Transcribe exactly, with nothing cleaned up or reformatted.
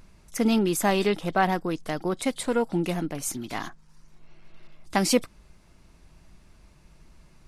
스닝 미사일을 개발하고 있다고 최초로 공개한 바 있습니다. 당시